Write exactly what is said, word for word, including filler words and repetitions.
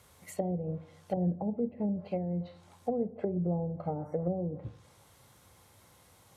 exciting than an overturned carriage or a tree blown across a road.